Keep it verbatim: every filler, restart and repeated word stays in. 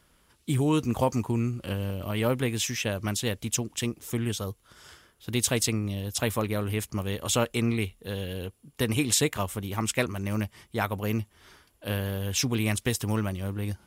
i hovedet, end kroppen kunne. Øh, og i øjeblikket synes jeg, at man ser, at de to ting følges ad. Så det er tre ting, tre folk, jeg vil hæfte mig ved. Og så endelig øh, den helt sikre, fordi ham skal man nævne, Jakob Rinde. Øh, Superligans bedste målmand i øjeblikket.